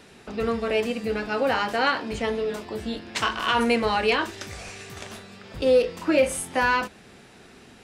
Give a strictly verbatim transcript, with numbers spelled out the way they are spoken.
Non vorrei dirvi una cavolata dicendovelo così a, a memoria. E questa